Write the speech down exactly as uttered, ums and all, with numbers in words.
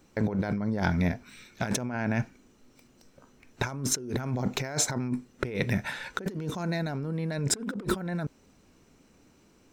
แรงกดดันบางอย่างเนี่ยอาจจะมานะทำสื่อทำพอดแคสต์ทำเพจเนี่ยก็จะมีข้อแนะนำนู่นนี่นั่นซึ่งก็เป็นข้อแนะนำ